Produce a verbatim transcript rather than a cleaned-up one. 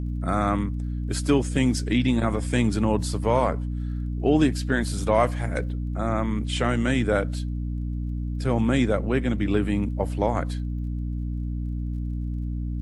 Um, there's still things eating other things in order to survive. All the experiences that I've had um, show me that, tell me that we're going to be living off light.